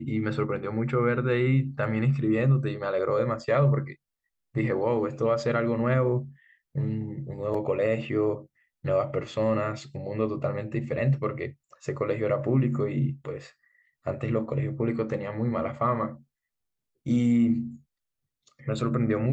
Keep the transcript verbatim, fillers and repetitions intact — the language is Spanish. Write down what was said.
y me sorprendió mucho verte ahí también escribiéndote y me alegró demasiado porque dije, wow, esto va a ser algo nuevo, un, un nuevo colegio, nuevas personas, un mundo totalmente diferente porque ese colegio era público y pues antes los colegios públicos tenían muy mala fama y me sorprendió